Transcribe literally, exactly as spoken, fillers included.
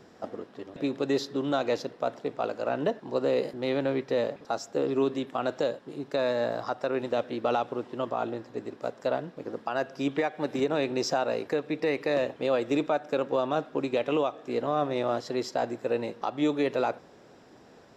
අපරුත් වෙනවා. අපි උපදේශ දුන්නා ගැසට් පත්‍රය පළ කරන්න. මොකද මේ වෙන විට ත්‍රස්ත විරෝධී පනත එක හතරවෙනිදා අපි බලාපොරොත්තු වෙනවා පාර්ලිමේන්තුවට ඉදිරිපත් කරන්න. මේකද පනත් කීපයක්ම තියෙනවා. ඒක නිසා එක පිට එක මේවා ඉදිරිපත් කරපුවාම පොඩි ගැටලුවක් තියෙනවා. මේවා ශ්‍රේෂ්ඨ අධිකරණයේ අභියෝගයට ලක්